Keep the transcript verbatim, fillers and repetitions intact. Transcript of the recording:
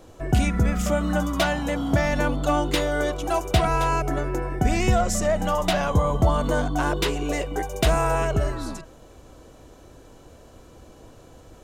Keep it from the money, man, I'm gon' get rich, no problem. P O said no marijuana, I be lit regardless.